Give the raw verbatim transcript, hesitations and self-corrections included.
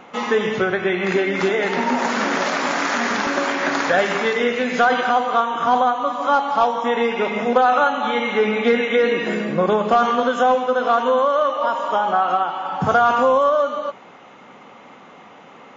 Көйпөрген келген бәйтерегі жайқалған қаламызға тал терегі қураған елден келген нұр отан нұр жаудырған ол астанаға тұратын